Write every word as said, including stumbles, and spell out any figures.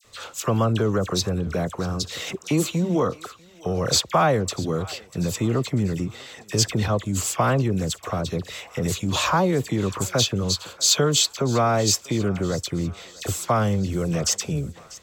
from underrepresented backgrounds. If you work or aspire to work in the theater community, this can help you find your next project. And if you hire theater professionals, search the RISE Theater Directory to find your next team.